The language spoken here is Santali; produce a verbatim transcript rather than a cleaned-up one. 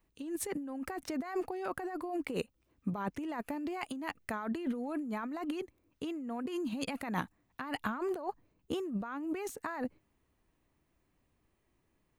ᱤᱧ ᱥᱮᱫ ᱱᱚᱝᱠᱟ ᱪᱮᱫᱟᱜ ᱮᱢ ᱠᱚᱭᱚᱜ ᱟᱠᱟᱫᱟ ᱜᱚᱢᱠᱮ ? ᱵᱟᱹᱛᱤᱞ ᱟᱠᱟᱱ ᱨᱮᱭᱟᱜ ᱤᱧᱟᱹᱜ ᱠᱟᱹᱣᱰᱤ ᱨᱩᱣᱟᱹᱲ ᱧᱟᱢ ᱞᱟᱹᱜᱤᱫ ᱤᱧ ᱱᱚᱸᱰᱮᱧ ᱦᱮᱡ ᱟᱠᱟᱱᱟ ᱟᱨ ᱟᱢ ᱫᱚ ᱤᱧ ᱵᱟᱝᱵᱮᱥ ᱟᱨ